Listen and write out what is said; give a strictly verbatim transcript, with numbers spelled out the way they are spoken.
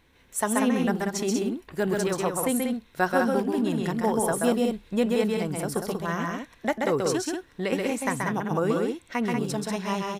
Sáng nay mùng năm tháng chín, gần một triệu học sinh và hơn bốn mươi nghìn cán bộ giáo viên, nhân viên ngành giáo dục Thanh Hóa đã tổ chức lễ khai giảng năm học mới hai nghìn không trăm hai mươi hai